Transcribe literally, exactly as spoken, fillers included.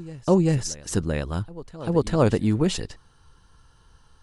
"Oh yes," said Layla. "I will tell her that you wish it."